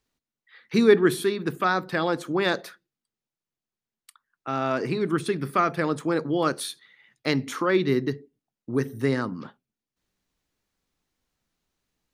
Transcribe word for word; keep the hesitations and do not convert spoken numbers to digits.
He who had received the five talents went, uh, he who had received the five talents went at once and traded with them.